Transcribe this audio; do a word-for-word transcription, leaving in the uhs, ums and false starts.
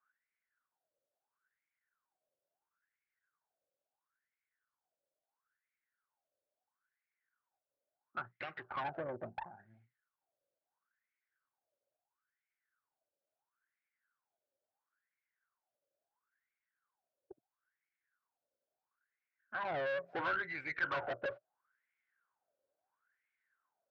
Ah, tanto quanto ao contrário. Ah, é. Fulano dizia que a batata